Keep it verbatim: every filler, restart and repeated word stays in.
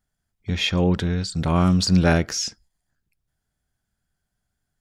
your shoulders and arms and legs.